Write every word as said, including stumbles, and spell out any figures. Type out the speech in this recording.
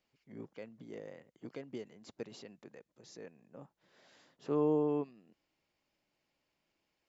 you can be a you can be an inspiration to that person you know so